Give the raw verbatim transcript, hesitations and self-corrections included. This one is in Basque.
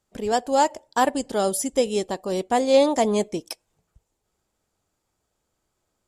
Pribatuak arbitro auzitegietako epaileen gainetik.